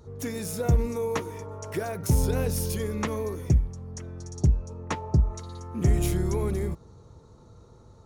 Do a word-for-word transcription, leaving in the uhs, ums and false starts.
Ты за мной, как за стеной. Ничего не